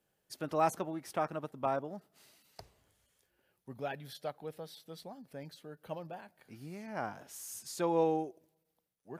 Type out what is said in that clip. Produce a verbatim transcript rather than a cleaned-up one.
We spent the last couple weeks talking about the Bible. We're glad you've stuck with us this long. Thanks for coming back. Yes. So we're